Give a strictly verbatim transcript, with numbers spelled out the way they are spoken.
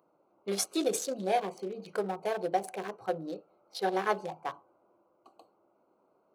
Le style est similaire à celui du commentaire de Bhaskara Ier sur l'Aravyata.